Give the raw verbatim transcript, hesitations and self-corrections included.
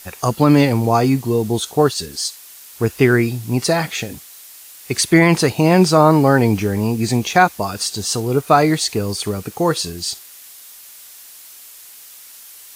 at Uplimit and Y U Global's courses, where theory meets action. Experience a hands-on learning journey using chatbots to solidify your skills throughout the courses.